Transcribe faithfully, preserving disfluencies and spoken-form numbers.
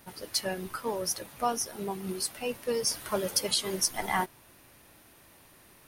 The term caused a buzz among newspapers, politicians, and analysts.